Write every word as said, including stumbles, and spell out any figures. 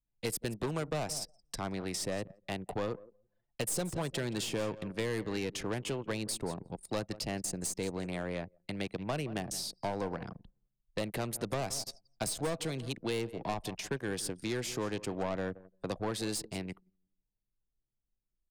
"It's been boom or bust," Tommy Lee said, end quote. At some point during the show, invariably a torrential rainstorm will flood the tents in the stabling area and make a muddy mess all around. Then comes the bust. A sweltering heat wave will often trigger a severe shortage of water for the horses and